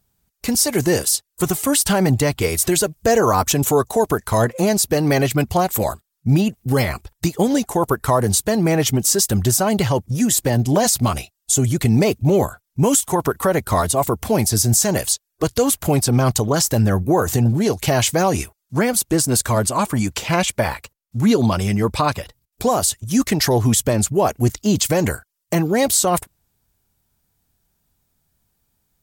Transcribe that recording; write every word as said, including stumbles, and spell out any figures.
Consider this. For the first time in decades, there's a better option for a corporate card and spend management platform. Meet Ramp, the only corporate card and spend management system designed to help you spend less money so you can make more. Most corporate credit cards offer points as incentives, but those points amount to less than their worth in real cash value. Ramp's business cards offer you cash back, real money in your pocket. Plus, you control who spends what with each vendor. And Ramp's soft...